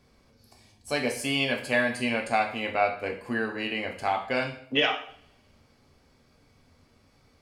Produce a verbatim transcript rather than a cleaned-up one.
It's like a scene of Tarantino talking about the queer reading of Top Gun. Yeah.